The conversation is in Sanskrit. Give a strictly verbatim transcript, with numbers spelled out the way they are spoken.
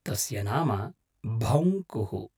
तस्य नाम भौंकूः।